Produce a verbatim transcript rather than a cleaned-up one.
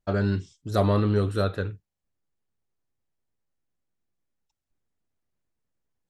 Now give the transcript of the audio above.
Ben zamanım yok zaten.